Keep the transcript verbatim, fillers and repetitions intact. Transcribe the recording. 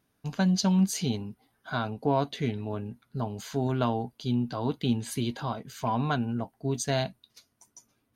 五分鐘前行過屯門龍富路見到電視台訪問六姑姐